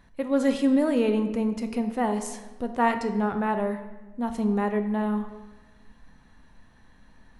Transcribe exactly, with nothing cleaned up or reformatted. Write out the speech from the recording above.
It was a humiliating thing to confess, but that did not matter. Nothing mattered now.